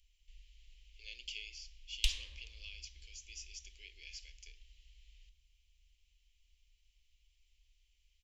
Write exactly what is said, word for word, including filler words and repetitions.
In any case, she is not penalized because this is the grade we expected.